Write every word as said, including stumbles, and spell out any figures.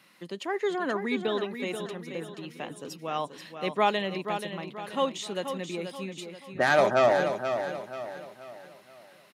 The Chargers are in a rebuilding phase in terms of their defense as well. They brought in a defensive-minded coach, so that's going to be a huge... That'll help.